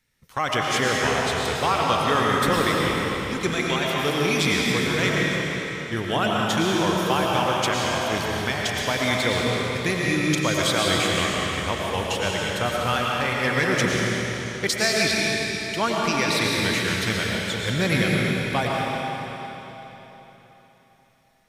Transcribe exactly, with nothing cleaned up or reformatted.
Project ShareBox is the bottom of your utility bill. You can make life a little easier for your neighbor. Your one, two, or five dollar checkoff is matched by the utility and then used by the Salvation Army to help folks having a tough time paying their energy bill. It's that easy. Join P S C Commissioner Tim Evans and many others by